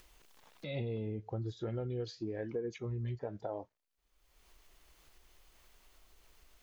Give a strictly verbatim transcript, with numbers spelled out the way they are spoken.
Eh, cuando estuve en la universidad, el derecho a mí me encantaba.